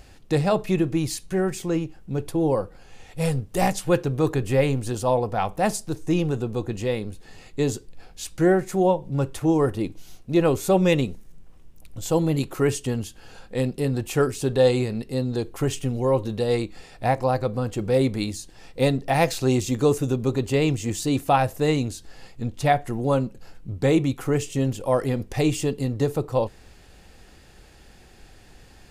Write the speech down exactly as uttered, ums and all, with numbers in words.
to help you to be spiritually mature. And that's what the book of James is all about. That's the theme of the book of James, is spiritual maturity. You know, so many, so many Christians in, in the church today and in the Christian world today act like a bunch of babies. And actually, as you go through the book of James, you see five things. In chapter one, baby Christians are impatient and difficult.